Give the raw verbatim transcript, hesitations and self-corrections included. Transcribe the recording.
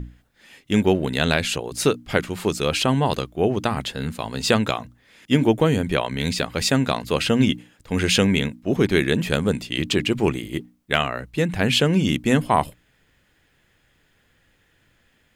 英国五年来首次派出负责商贸的国务大臣访问香港。英国官员表明想和香港做生意，同时声明不会对人权问题置之不理。然而，边谈生意边画